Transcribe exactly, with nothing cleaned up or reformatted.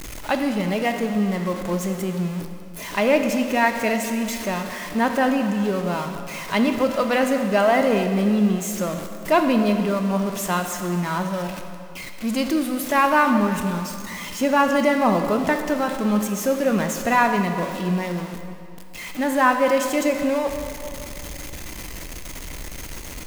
Ať už je negativní nebo pozitivní. A jak říká kreslička Natalie Diová, ani pod obrazy v galerii není místo, kam by někdo mohl psát svůj názor. Vždy tu zůstává možnost, že vás lidé mohou kontaktovat pomocí soukromé zprávy nebo e-mailu. Na závěr ještě řeknu,